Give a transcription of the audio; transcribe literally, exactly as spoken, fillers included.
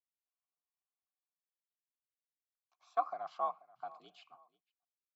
Все хорошо, отлично.